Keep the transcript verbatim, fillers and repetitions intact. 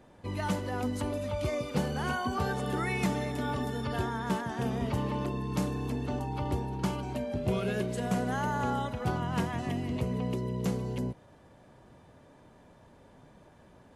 Got down to the gate and I was dreaming of the night. Would it turn out right?